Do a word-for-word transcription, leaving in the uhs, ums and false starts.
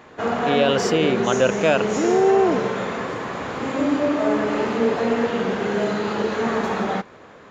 P L C Mothercare.